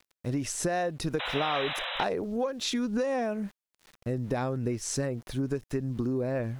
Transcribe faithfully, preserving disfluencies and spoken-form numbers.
And he said to the clouds, I want you there. And down they sank through the thin blue air.